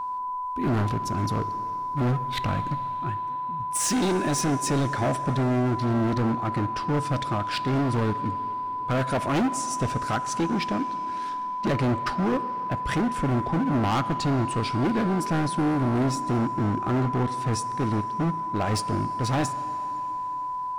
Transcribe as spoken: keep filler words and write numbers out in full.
beinhaltet sein soll. Wir steigen ein. Zehn essentielle Kaufbedingungen, die in jedem Agenturvertrag stehen sollten. Paragraph eins ist der Vertragsgegenstand. Die Agentur erbringt für den Kunden Marketing- und Social-Media-Dienstleistungen gemäß den im Angebot festgelegten Leistungen. Das heißt,